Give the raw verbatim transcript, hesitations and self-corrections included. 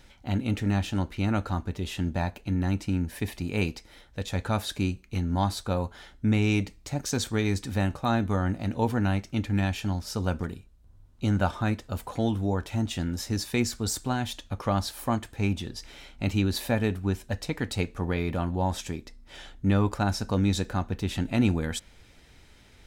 an international piano competition back in nineteen fifty-eight that Tchaikovsky in Moscow made Texas-raised Van Cliburn an overnight international celebrity. In the height of Cold War tensions, his face was splashed across front pages, and he was feted with a ticker tape parade on Wall Street. No classical music competition anywhere